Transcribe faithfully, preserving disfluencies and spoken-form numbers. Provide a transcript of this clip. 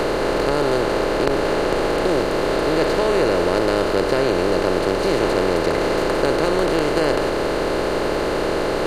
那呢，应应该超越了王楠和张以宁的他们从技术层面讲，但他们就是在